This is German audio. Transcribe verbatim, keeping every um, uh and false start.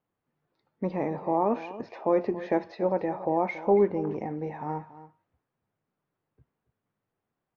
Michael Horsch ist heute Geschäftsführer der Horsch Holding GmbH.